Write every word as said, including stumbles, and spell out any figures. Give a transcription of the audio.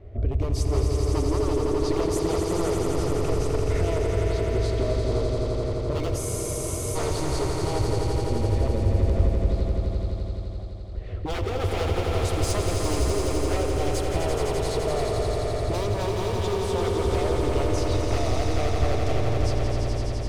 but against the, the world, against the authorities, against the powers of this dark world, but against thousands of people in the heavenly realms. We identify the more specifically who and what these powers are. Namely, angels are rebelled against God, are called demons.